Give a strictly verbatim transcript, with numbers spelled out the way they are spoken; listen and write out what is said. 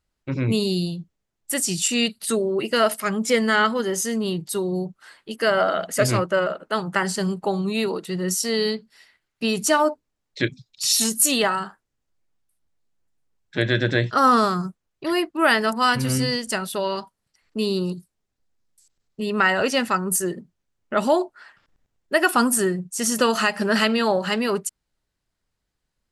嗯哼。你自己去租一个房间啊，或者是你租一个小小嗯哼。的那种单身公寓，我觉得是比较就实际啊。对对对对。嗯，因为不然的话，就嗯是讲说你你买了一间房子，然后那个房子其实都还可能还没有还没有